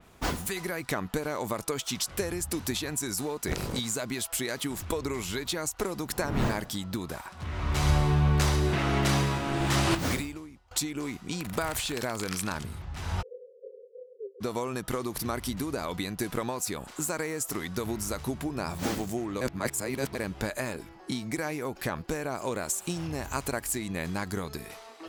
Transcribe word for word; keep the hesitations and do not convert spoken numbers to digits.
Wygraj kampera o wartości czterysta tysięcy złotych i zabierz przyjaciół w podróż życia z produktami marki Duda. Grilluj, chilluj i baw się razem z nami. Dowolny produkt marki Duda objęty promocją. Zarejestruj dowód zakupu na w w w kropka lotmaxairem kropka p l i graj o kampera oraz inne atrakcyjne nagrody.